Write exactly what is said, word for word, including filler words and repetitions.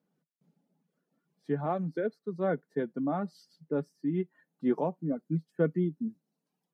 Sie haben selbst gesagt, Herr Dimas, dass Sie die Robbenjagd nicht verbieten.